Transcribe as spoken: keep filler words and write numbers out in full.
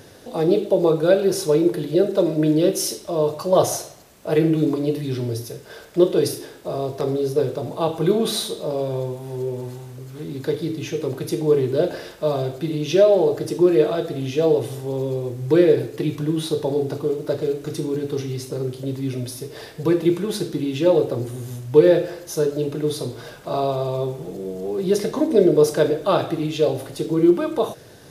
Они помогали своим клиентам менять э, класс арендуемой недвижимости. Ну, то есть, э, там, не знаю, там А плюс, э, и какие-то еще там категории, да, э, переезжал, категория А переезжала в Б три плюса, по-моему, такая категория тоже есть на рынке недвижимости. Б три плюса переезжала там в Б с одним плюсом. Э, если крупными мазками А переезжал в категорию Б,